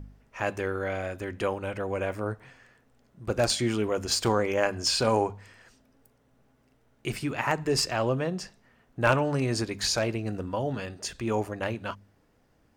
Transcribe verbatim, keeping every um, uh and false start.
had their uh, their donut or whatever. But that's usually where the story ends. So if you add this element, not only is it exciting in the moment to be overnight in a